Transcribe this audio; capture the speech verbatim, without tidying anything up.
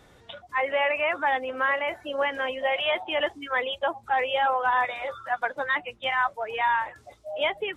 Albergue para animales y bueno, ayudaría así a los animalitos, buscaría hogares, a personas que quieran apoyar y así